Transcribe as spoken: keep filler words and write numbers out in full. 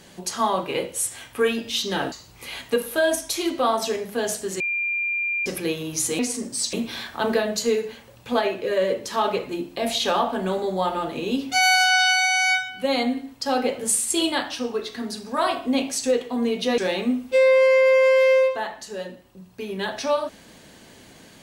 targets for each note. The first two bars are in first position, relatively easy. I'm going to play, uh, target the F sharp, a normal one on E, then target the C natural, which comes right next to it on the adjacent string, back to a B natural,